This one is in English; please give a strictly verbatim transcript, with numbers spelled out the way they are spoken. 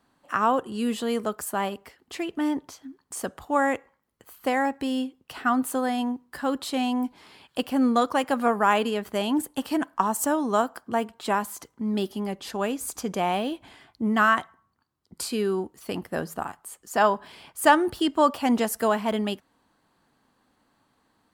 Out usually looks like treatment, support, therapy, counseling, coaching. It can look like a variety of things. It can also look like just making a choice today not to think those thoughts. So some people can just go ahead and make